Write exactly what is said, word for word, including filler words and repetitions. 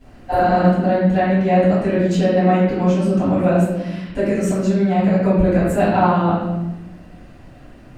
trénink jet a ty rodiče nemají tu možnost ho tam odvést, tak je to samozřejmě nějaká komplikace a